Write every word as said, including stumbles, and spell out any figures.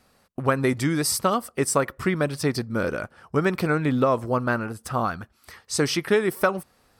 when they do this stuff, it's like premeditated murder. Women can only love one man at a time. So she clearly fell